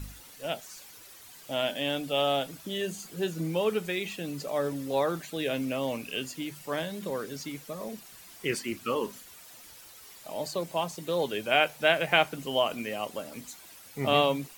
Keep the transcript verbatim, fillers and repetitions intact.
Yes. Uh, and uh, his, his motivations are largely unknown. Is he friend or is he foe? Is he both? Also a possibility. That, that happens a lot in the Outlands. Mm-hmm. Um,